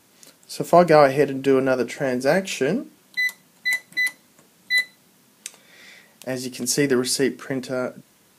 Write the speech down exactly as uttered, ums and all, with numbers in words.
So if I go ahead and do another transaction, as you can see, the receipt printer